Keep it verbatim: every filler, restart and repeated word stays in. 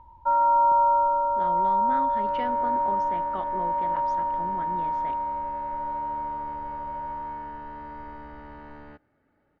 流浪貓喺將軍澳石角路嘅垃圾桶搵野食